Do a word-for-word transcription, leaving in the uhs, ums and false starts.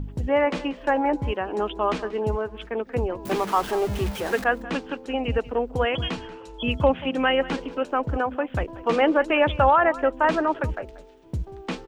Dizer é que isso é mentira. Não estou a fazer nenhuma busca no canil. É uma falsa notícia. Por acaso fui surpreendida por um colega e confirmei essa situação que não foi feita. Pelo menos até esta hora que eu saiba não foi feita.